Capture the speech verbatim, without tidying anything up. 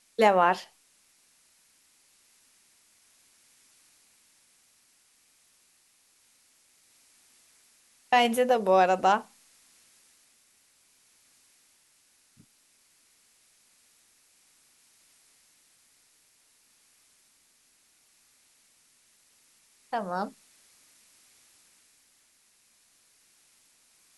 Ne var? Bence de bu arada. Tamam.